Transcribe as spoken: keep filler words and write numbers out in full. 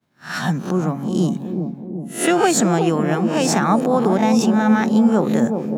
很不容易。所以为什么有人会想要剥夺单亲妈妈应有的